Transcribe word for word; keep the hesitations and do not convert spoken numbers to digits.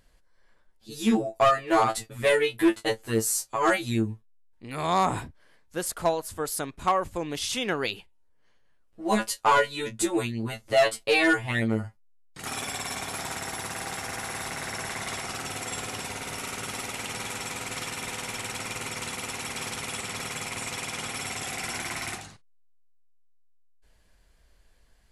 You are not very good at this, are you? Ah, this calls for some powerful machinery. What are you doing with that air hammer?